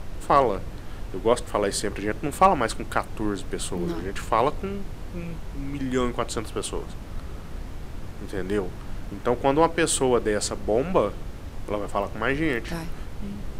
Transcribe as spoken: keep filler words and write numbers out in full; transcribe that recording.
fala. Eu gosto de falar isso sempre. A gente não fala mais com quatorze pessoas. Não. A gente fala com um milhão e quatrocentas pessoas. Entendeu? Então, quando uma pessoa dessa bomba, ela vai falar com mais gente. Vai.